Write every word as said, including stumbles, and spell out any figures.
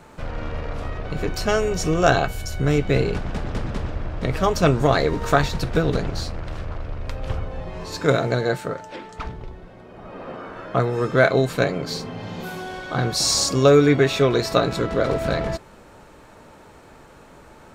If it turns left, maybe. It can't turn right, it will crash into buildings. Screw it, I'm gonna go for it. I will regret all things. I am slowly but surely starting to regret all things.